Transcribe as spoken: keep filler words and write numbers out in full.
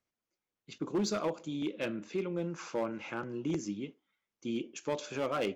Ich begrüße auch die Empfehlungen von Herrn Liese, die Sportfischerei